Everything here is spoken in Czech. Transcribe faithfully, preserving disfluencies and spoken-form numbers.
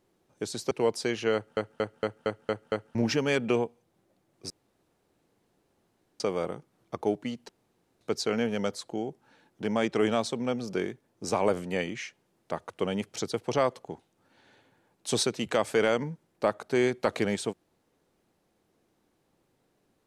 jestli jste v situaci, že můžeme jít do sever a koupit speciálně v Německu, kdy mají trojnásobné mzdy, za levnějš, tak to není přece v pořádku. Co se týká firem, tak ty taky nejsou